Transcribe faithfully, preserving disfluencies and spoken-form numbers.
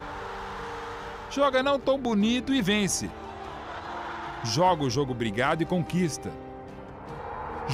Joga não tão bonito e vence. Joga o jogo brigado e conquista.